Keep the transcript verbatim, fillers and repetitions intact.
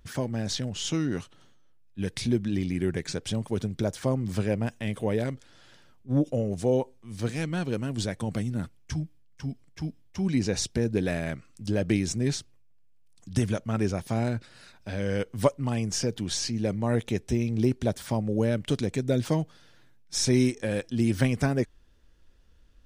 formation sur le Club Les Leaders d'Exception, qui va être une plateforme vraiment incroyable où on va vraiment, vraiment vous accompagner dans tout, tout, tout, tous les aspects de la, de la business, développement des affaires, euh, votre mindset aussi, le marketing, les plateformes web, tout le kit. Dans le fond, c'est euh, les vingt ans d'expérience